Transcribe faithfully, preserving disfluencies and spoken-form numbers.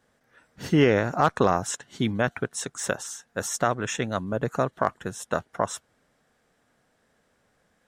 Here, at last, he met with success, establishing a medical practice that prospered.